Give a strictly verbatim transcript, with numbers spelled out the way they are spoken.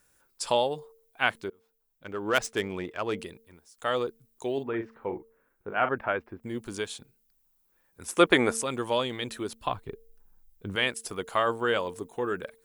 Tall, active, and arrestingly elegant in a scarlet, gold-laced coat that advertised his new position, and slipping the slender volume into his pocket, advanced to the carved rail of the quarterdeck,